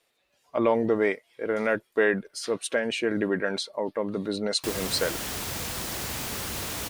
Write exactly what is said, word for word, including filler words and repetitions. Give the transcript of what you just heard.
Along the way, Renault paid substantial dividends out of the business to himself.